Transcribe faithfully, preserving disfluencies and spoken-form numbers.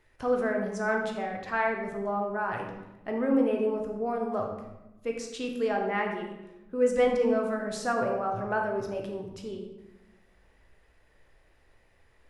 Tulliver in his armchair, tired with a long ride, and ruminating with a worn look, fixed chiefly on Maggie, who was bending over her sewing while her mother was making tea.